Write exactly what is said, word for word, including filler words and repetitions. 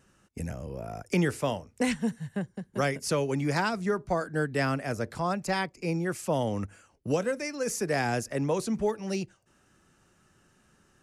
you know, uh, in your phone, right? So when you have your partner down as a contact in your phone, what are they listed as? And most importantly,